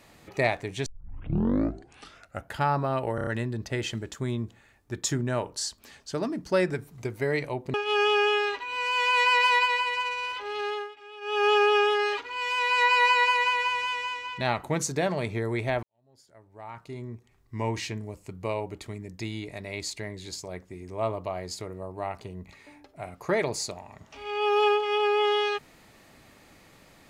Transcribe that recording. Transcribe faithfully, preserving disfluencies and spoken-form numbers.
that. There's just a comma or an indentation between the two notes. So let me play the, the very open. Now, coincidentally here, we have almost a rocking motion with the bow between the D and A strings, just like the lullaby is sort of a rocking uh, cradle song.